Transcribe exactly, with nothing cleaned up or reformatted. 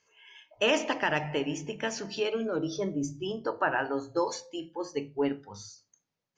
Esta característica sugiere un origen distinto para los dos tipos de cuerpos.